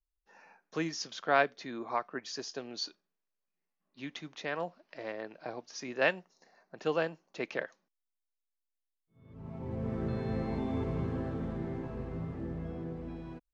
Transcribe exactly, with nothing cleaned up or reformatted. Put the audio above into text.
Please subscribe to Hawk Ridge Systems YouTube channel, and I hope to see you then. Until then, take care.